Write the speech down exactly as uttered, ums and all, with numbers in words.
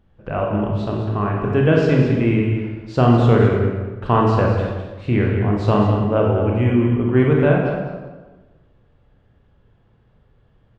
album of some kind, but there does seem to be some sort of concept here on some level. Would you agree with that?